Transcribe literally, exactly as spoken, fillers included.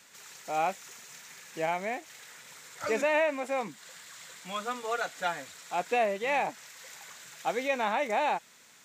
आज यहाँ में कैसा है मौसम? मौसम बहुत अच्छा है। अच्छा है क्या? अभी क्या नहाएगा?